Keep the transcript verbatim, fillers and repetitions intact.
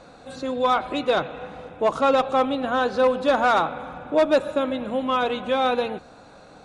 واحدة وخلق منها زوجها وبث منهما رجالا